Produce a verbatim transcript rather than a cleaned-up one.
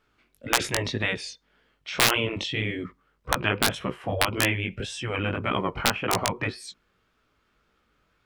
listening to this, trying to put their best foot forward, maybe pursue a little bit of a passion. I hope this